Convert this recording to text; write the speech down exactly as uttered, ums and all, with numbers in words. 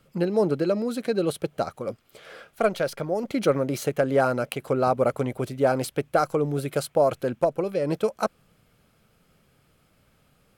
nel mondo della musica e dello spettacolo. Francesca Monti, giornalista italiana che collabora con i quotidiani Spettacolo, Musica, Sport e Il Popolo Veneto, ha